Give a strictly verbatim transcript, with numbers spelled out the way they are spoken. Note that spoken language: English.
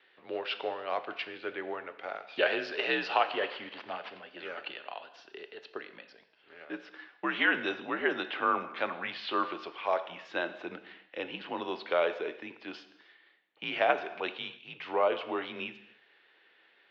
more scoring opportunities than they were in the past. Yeah, his his hockey I Q does not seem like his yeah. rookie at all. It's it, it's pretty amazing. Yeah. It's we're hearing this we're hearing the term kind of resurface of hockey sense, and and he's one of those guys that I think just he has it. Like he he drives where he needs.